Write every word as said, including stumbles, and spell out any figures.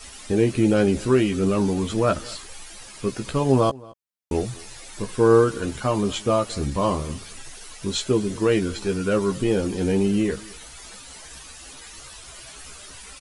In eighteen ninety-three, the number was less, but the total nominal, preferred and common stocks and bonds was still the greatest it had ever been in any year.